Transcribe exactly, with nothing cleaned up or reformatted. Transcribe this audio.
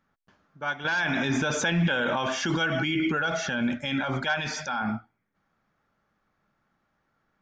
Baghlan is the center of sugar beet production in Afghanistan.